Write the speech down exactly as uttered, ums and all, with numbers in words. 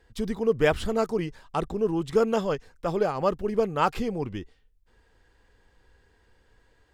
যদি কোনও ব্যবসা না করি আর কোনও রোজগার না হয়, তাহলে আমার পরিবার না খেয়ে মরবে।